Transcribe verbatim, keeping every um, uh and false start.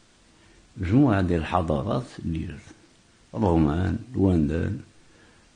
مجموعة ديال الحضارات اللي الرومان، الواندال،